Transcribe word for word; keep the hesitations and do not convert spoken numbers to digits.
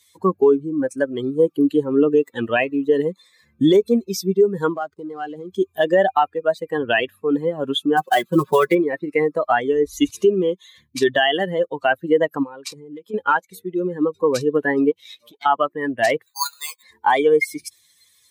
को कोई भी मतलब नहीं है क्योंकि हम लोग एक एंड्रॉयड यूजर है। लेकिन इस वीडियो में हम बात करने वाले हैं कि अगर आपके पास एक एंड्रॉयड फ़ोन है और उसमें आप आईफोन फोर्टीन या फिर कहें तो आई ओ एस सिक्सटीन में जो डायलर है वो काफ़ी ज़्यादा कमाल के हैं। लेकिन आज की इस वीडियो में हम आपको वही बताएंगे कि आप अपने एंड्रॉयड फ़ोन में आई ओ एस सिक्सटीन